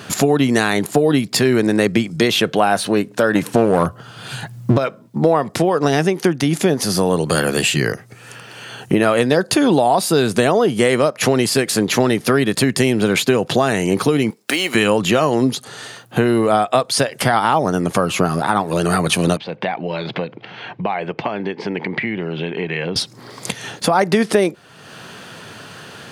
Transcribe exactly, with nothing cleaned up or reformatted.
forty-nine forty-two, and then they beat Bishop last week thirty-four. But more importantly, I think their defense is a little better this year. You know, in their two losses, they only gave up twenty-six and twenty-three to two teams that are still playing, including Beeville Jones, who uh, upset Cal Allen in the first round. I don't really know how much of an upset that was, but by the pundits and the computers, it, it is. So I do think